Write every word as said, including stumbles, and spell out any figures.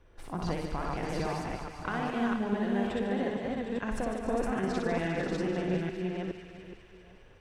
On today's podcast, y'all, I am woman enough to admit it. I saw a quote on Instagram that really made me